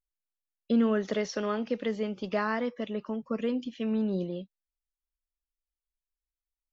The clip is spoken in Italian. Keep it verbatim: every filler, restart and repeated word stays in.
Inoltre sono anche presenti gare per le concorrenti femminili.